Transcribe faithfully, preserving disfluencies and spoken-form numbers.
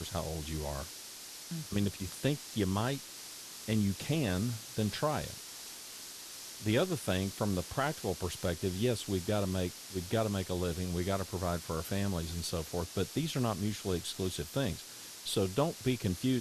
how old you are. Mm-hmm. I mean, if you think you might and you can, then try it. The other thing, from the practical perspective, yes, we've got to make we've got to make a living, we've got to provide for our families and so forth, but these are not mutually exclusive things. So don't be confused.